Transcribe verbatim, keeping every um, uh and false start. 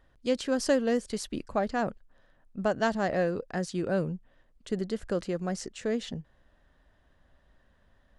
Yet you are so loath to speak quite out. But that I owe, as you own, to the difficulty of my situation.